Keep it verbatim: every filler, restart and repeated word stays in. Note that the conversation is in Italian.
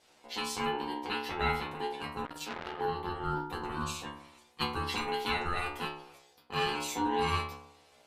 C'è sempre l'intreccio mafia politica corruzione molto molto grosso, e poi c'è una chiaro anche eh, sul